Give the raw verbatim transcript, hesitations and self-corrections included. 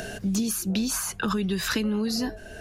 dix BIS rue de Frénouse,